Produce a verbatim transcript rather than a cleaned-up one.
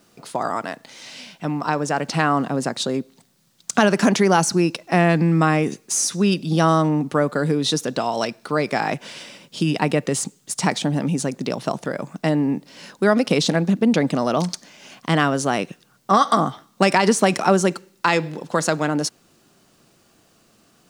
far on it. And I was out of town. I was actually out of the country last week, and my sweet young broker, who was just a doll, like great guy, he, I get this text from him. He's like, the deal fell through. And we were on vacation. I'd been drinking a little. And I was like, uh-uh. Like, I just like, I was like, I, of course I went on this